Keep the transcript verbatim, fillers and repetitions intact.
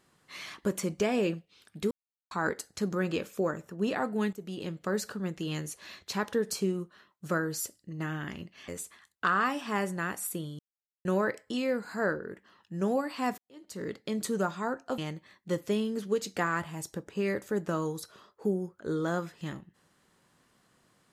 But today, do your part to bring it forth. We are going to be in First Corinthians chapter two, verse nine. Eye has not seen, nor ear heard, nor have entered into the heart of man the things which God has prepared for those who love him.